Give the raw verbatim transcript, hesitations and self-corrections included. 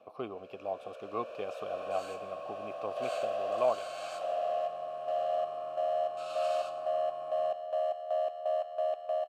sju om vilket lag som ska gå upp till S H L med anledning av covid nitton-smittan i båda lagen.